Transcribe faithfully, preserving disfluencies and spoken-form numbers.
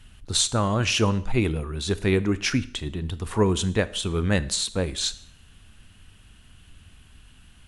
The stars shone paler, as if they had retreated into the frozen depths of immense space.